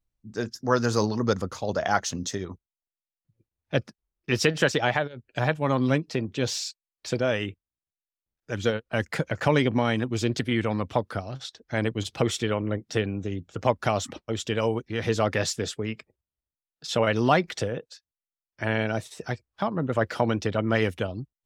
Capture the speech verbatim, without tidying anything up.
that's where there's a little bit of a call to action too. It's interesting. I had a, I had one on LinkedIn just today. There was a, a, a colleague of mine that was interviewed on the podcast, and it was posted on LinkedIn. The the podcast posted, "Oh, here's our guest this week." So I liked it, and I th- I can't remember if I commented. I may have done,